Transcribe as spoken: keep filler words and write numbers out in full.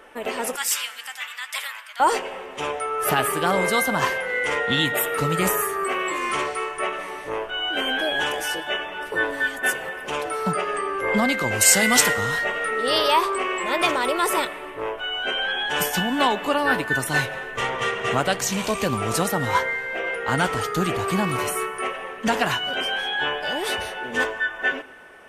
恥ずかしい呼び方になってるんだけど。さすがお嬢様、いいツッコミです。なんで私こんなやつのこと。何かおっしゃいましたか？いいえ、何でもありません。そんな怒らないでください。私にとってのお嬢様はあなた一人だけなのです。だから